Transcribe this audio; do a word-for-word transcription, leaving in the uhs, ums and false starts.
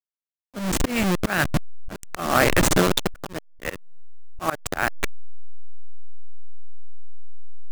On seeing Ram by, as also commented, hardtack.